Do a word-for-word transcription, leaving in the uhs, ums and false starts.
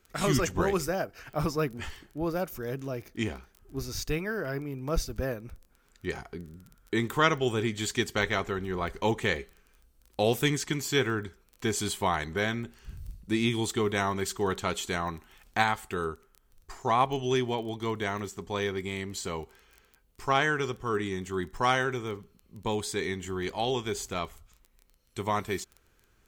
I was like, break. What was that? I was like, what was that, Fred? Like, yeah. Was a stinger? I mean, must have been. Yeah. Incredible that he just gets back out there and you're like, okay, all things considered, this is fine. Then the Eagles go down, they score a touchdown after probably what will go down as the play of the game. So prior to the Purdy injury, prior to the Bosa injury, all of this stuff, Devontae